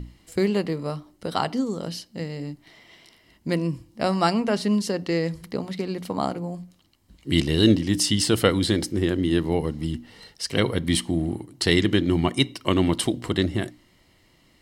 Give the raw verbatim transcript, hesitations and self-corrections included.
følte, at det var berettiget også. Øh, men der var mange, der synes, at øh, det var måske lidt for meget af det gode. Vi lavede en lille teaser før udsendelsen her, Mia, hvor vi skrev, at vi skulle tale med nummer et og nummer to på den her